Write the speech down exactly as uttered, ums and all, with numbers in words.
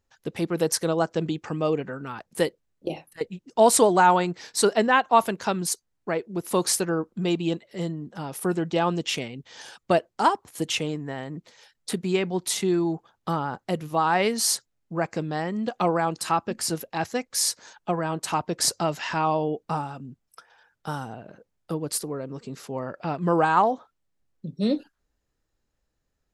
the paper that's going to let them be promoted or not. That, yeah. that also allowing, so, and that often comes right with folks that are maybe in, in uh, further down the chain, but up the chain then to be able to uh, advise, recommend around topics of ethics, around topics of how, um, uh, oh, what's the word I'm looking for? Uh, morale. Mm-hmm.